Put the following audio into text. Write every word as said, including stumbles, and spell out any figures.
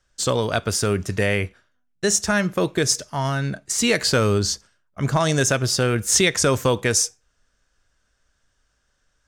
solo episode today, this time focused on C X Os. I'm calling this episode C X O Focus.